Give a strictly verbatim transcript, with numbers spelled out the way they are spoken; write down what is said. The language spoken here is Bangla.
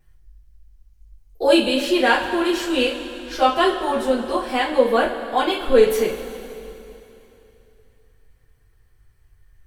ওই বেশি রাত করে শুয়ে সকাল পর্যন্ত হ্যাংওভার অনেক হয়েছে।